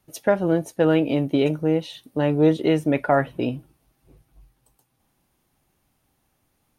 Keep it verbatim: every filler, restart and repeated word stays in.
Its prevalent spelling in the English language is McCarthy.